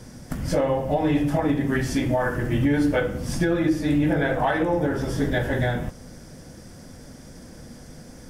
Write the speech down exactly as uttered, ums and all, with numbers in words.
So only twenty degrees C water could be used, but still you see even at idle there's a significant